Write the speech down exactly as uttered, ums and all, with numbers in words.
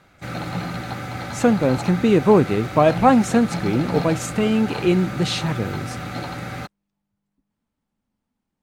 Sunburns can be avoided by applying sunscreen or by staying in the shadows.